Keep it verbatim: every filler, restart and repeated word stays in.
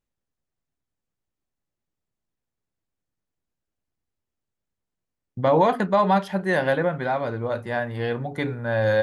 بقى واخد بقى، وما عادش حد غالبا بيلعبها دلوقتي يعني، غير ممكن